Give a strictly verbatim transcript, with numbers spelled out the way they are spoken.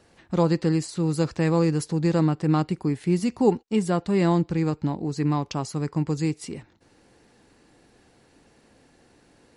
Roditelji su zahtevali da studira matematiku i fiziku i zato je on privatno uzimao časove kompozicije.